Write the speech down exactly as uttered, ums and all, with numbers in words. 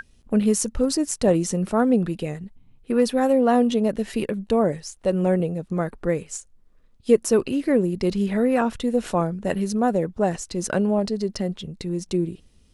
When his supposed studies in farming began, he was rather lounging at the feet of Doris than learning of Mark Brace. Yet so eagerly did he hurry off to the farm that his mother blessed his unwonted attention to his duty.